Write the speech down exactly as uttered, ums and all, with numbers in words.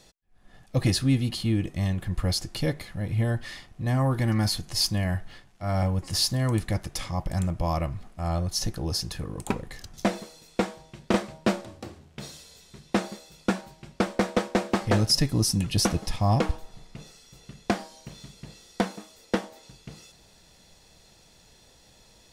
Okay, so we've E Q'd and compressed the kick right here. Now we're going to mess with the snare. Uh, with the snare, we've got the top and the bottom. Uh, let's take a listen to it real quick. Okay, let's take a listen to just the top.